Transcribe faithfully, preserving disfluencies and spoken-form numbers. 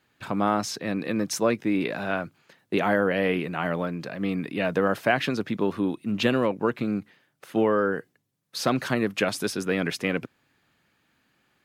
Hamas, and, and it's like the uh, the I R A in Ireland. I mean, yeah, there are factions of people who, in general, working for some kind of justice as they understand it.